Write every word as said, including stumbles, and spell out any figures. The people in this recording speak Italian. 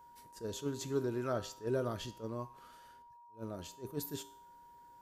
cioè, sono il ciclo della rinascita e la nascita, no? La nascita. E queste